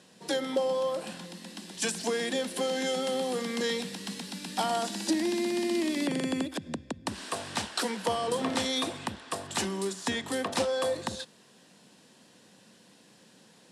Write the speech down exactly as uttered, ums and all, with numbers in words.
More, just waiting for you and me. I see. Come follow me to a secret place.